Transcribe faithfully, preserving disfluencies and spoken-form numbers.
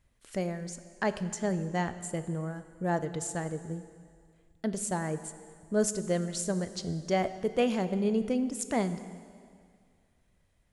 Fairs, I can tell you that, said Nora, rather decidedly. And besides, most of them are so much in debt that they haven't anything to spend.